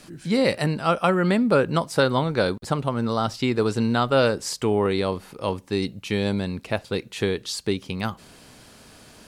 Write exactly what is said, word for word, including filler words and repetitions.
Yeah, and I, I remember not so long ago, sometime in the last year, there was another story of, of the German Catholic Church speaking up.